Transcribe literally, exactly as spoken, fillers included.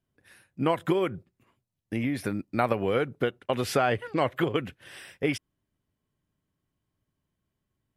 not good. He used another word, but I'll just say not good. He's